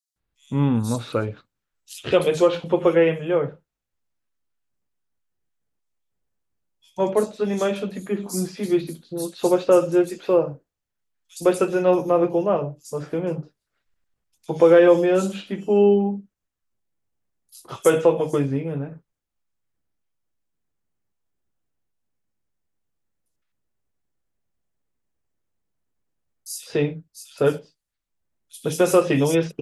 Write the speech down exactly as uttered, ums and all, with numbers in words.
Hum, não sei. Realmente eu acho que o papagaio é melhor. A maior parte dos animais são tipo irreconhecíveis, tipo, tu não- só basta dizer tipo, sei lá, não basta dizer nada, nada com nada, basicamente. O papagaio ao menos, tipo, repete alguma coisinha, né? Sim, certo? Mas pensa assim, não ia ser.